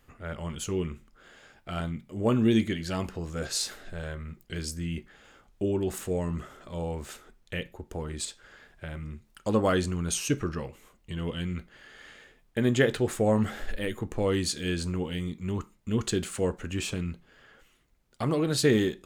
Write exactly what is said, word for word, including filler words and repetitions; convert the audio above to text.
uh, on its own. And one really good example of this um, is the oral form of equipoise, um, otherwise known as Superdrol. You know, in in injectable form, equipoise is noting, not, noted for producing, I'm not going to say